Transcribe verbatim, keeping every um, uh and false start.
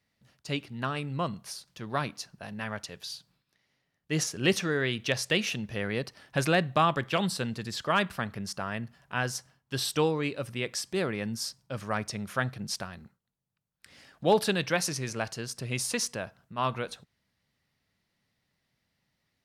take nine months to write their narratives. This literary gestation period has led Barbara Johnson to describe Frankenstein as the story of the experience of writing Frankenstein. Walton addresses his letters to his sister, Margaret